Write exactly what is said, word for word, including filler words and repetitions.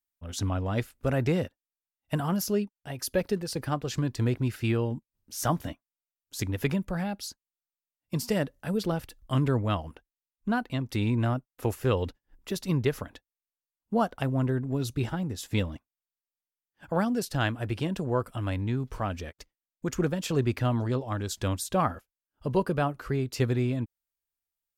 in my life, but I did. And honestly, I expected this accomplishment to make me feel something. Significant, perhaps? Instead, I was left underwhelmed. Not empty, not fulfilled, just indifferent. What, I wondered, was behind this feeling? Around this time, I began to work on my new project, which would eventually become Real Artists Don't Starve, a book about creativity and